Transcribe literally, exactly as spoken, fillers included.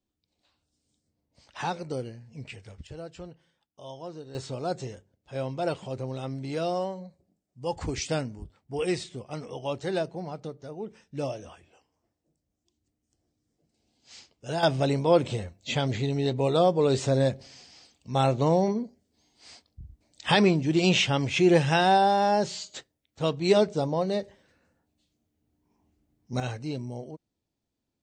حق داره این کتاب. چرا؟ چون آغاز رسالت پیامبر خاتم الانبیا با کشتن بود. بعثت ان اقاتلکم حتی تقول لا اله الا الله. برای اولین بار که شمشیر میره بالا بالای سر مردم، همینجوری این شمشیر هست تا بیاد زمان مهدی موعود.